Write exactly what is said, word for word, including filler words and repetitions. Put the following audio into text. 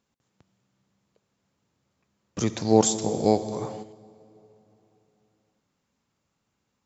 притворство okko